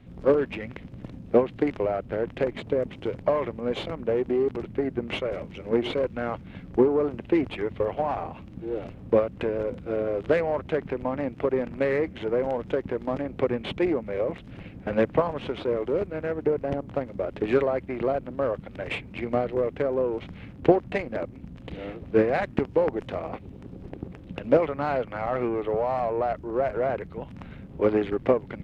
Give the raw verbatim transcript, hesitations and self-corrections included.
urging those people out there to take steps to ultimately someday be able to feed themselves. And we've said now, we're willing to feed you for a while. Yeah. But uh, uh, they want to take their money and put in M I Gs, or they want to take their money and put in steel mills, and they promise us they'll do it, and they never do a damn thing about it. It's just like these Latin American nations. You might as well tell those fourteen of them. Yeah. The act of Bogota, and Milton Eisenhower, who was a wild ra radical with his Republican